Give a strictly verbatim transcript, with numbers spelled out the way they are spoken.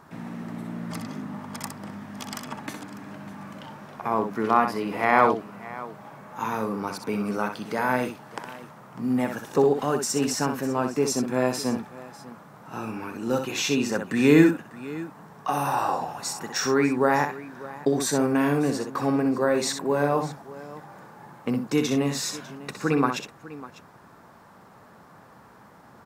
Oh, bloody hell. Oh, it must be me lucky day. Never thought I'd see something like this in person. Oh my, look at she's a beaut. Oh, it's the tree rat, also known as a common grey squirrel. Indigenous to pretty much